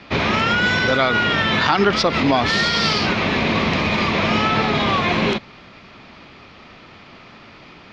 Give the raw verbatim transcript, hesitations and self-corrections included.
There are hundreds of mosques.